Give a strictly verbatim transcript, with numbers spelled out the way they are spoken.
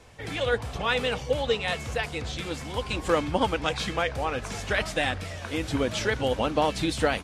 Fielder, Twyman holding at second. She was looking for a moment like she might want to stretch that into a triple. One ball, two strikes.